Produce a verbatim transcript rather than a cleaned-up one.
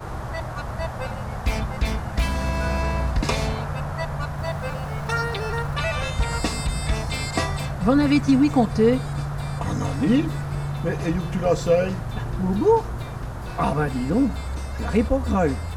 Vous avez-y oui compté? Ah non, mais mais et d'où tu la sais? Pour bourg? Ah ben dis donc, je la pas cru.